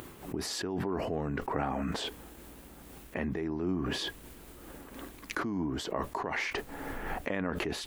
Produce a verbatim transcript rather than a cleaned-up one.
with silver-horned crowns, and they lose. Coups are crushed. Anarchists